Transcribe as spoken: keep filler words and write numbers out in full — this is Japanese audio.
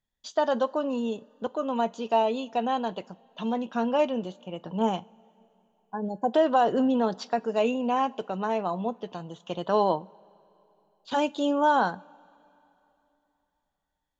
したらどこにどこの街がいいかななんてかたまに考えるんですけれどね。あの、例えば海の近くがいいなとか前は思ってたんですけれど、最近は